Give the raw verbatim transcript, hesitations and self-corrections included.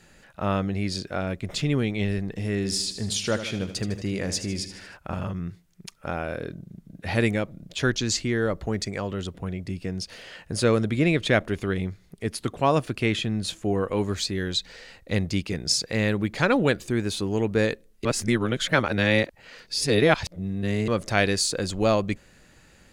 Um, and he's uh, continuing in his instruction of Timothy as he's um, uh, heading up churches here, appointing elders, appointing deacons. And so in the beginning of chapter three, it's the qualifications for overseers and deacons. And we kind of went through this a little bit of Titus as well,